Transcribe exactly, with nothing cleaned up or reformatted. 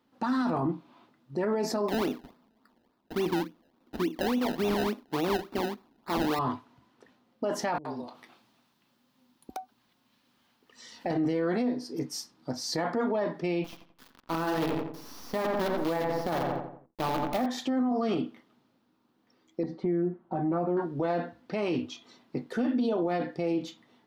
bottom, there is a link to the, the A W E LinkedIn Online. Let's have a look. And there it is. It's a separate web page on a separate website. Now, an external link is to another web page. It could be a web page